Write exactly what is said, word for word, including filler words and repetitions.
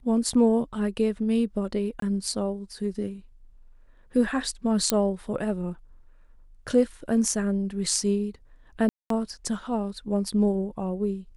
Once more I give me body and soul to thee, who hast my soul for ever. Cliff and sand recede, and heart to heart once more are we.